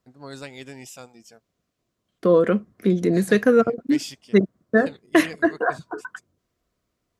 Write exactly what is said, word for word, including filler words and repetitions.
Dedim, o yüzden yedi Nisan diyeceğim. Doğru. Bildiniz ve kazandınız. beş iki. Tebrikler.